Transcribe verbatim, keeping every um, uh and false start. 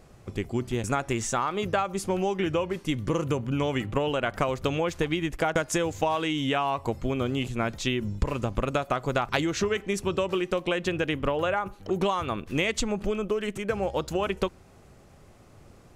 te kutije. Znate i sami da bismo mogli dobiti brdo novih brawlera, kao što možete vidjeti K K C-u fali jako puno njih, znači brda brda, tako da, a još uvijek nismo dobili tog legendary brawlera. Uglavnom, nećemo puno duljiti, idemo otvoriti tog